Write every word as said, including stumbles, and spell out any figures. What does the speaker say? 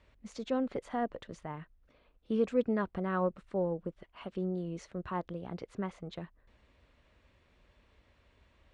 Mister John Fitzherbert was there. He had ridden up an hour before with heavy news from Padley and its messenger.